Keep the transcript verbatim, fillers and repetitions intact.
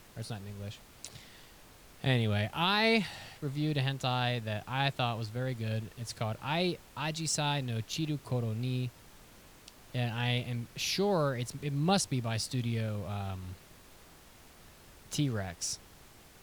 Or it's not in English. Anyway, I reviewed a hentai that I thought was very good. It's called I Ajisai no Chiru Koro ni. And I am sure it's it must be by Studio um, T-Rex.